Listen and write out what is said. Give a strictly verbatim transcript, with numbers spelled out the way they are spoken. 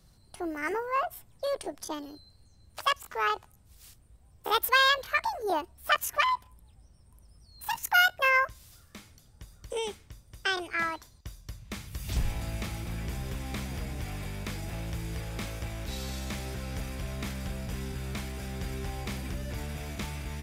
to Mamaworld's YouTube channel. Subscribe. That's why I'm talking here. Subscribe. Subscribe now. Mm, I'm out.